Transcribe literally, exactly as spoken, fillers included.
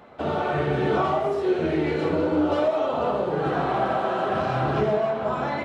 I belong to you.